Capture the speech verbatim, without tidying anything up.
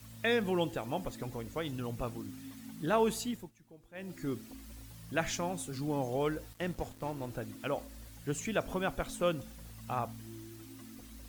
involontairement, parce qu'encore une fois, ils ne l'ont pas voulu. Là aussi, il faut que tu comprennes que la chance joue un rôle important dans ta vie. Alors, je suis la première personne à